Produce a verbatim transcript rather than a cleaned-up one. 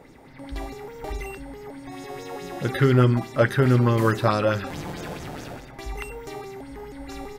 Akuna, Akuna Matata.